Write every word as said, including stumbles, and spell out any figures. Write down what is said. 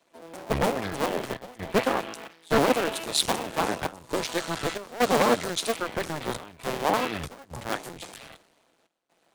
The more you load, you pick up. So whether it's the small five pound push sticker picker or the larger sticker picker designed for lawn and garden tractors,